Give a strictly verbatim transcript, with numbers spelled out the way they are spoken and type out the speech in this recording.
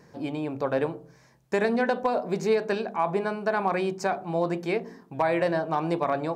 ഇനിയും തുടരും. തിരഞ്ഞെടുപ്പ് വിജയത്തിൽ അഭിനന്ദനമറിയിച്ച മോദിക്ക് ബൈഡന് നന്ദി പറഞ്ഞു.